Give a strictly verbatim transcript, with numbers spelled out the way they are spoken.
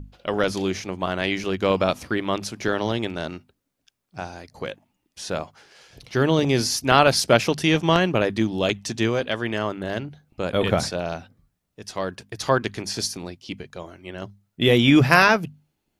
a resolution of mine. I usually go about three months of journaling and then I quit. So journaling is not a specialty of mine, but I do like to do it every now and then. But okay. it's uh, it's hard. It's hard to consistently keep it going. You know. Yeah, you have